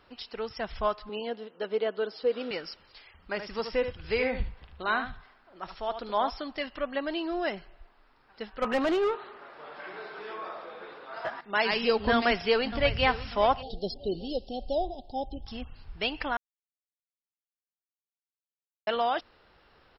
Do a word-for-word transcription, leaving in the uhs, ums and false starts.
A gente trouxe a foto minha do, da vereadora Sueli mesmo. Mas, Mas se você, você ver lá, a foto nossa não teve problema nenhum, é. Não teve problema nenhum. Mas Aí eu não, mas eu entreguei não, mas eu a foto entreguei. da Sueli, eu tenho até a cópia aqui, bem clara. É lógico.